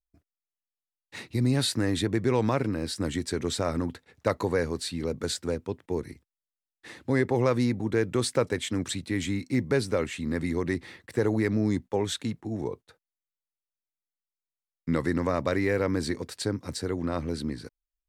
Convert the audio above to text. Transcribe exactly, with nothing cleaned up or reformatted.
Je mi jasné, že by bylo marné snažit se dosáhnout takového cíle bez tvé podpory. Moje pohlaví bude dostatečnou přítěží i bez další nevýhody, kterou je můj polský původ. Novinová bariéra mezi otcem a dcerou náhle zmizela.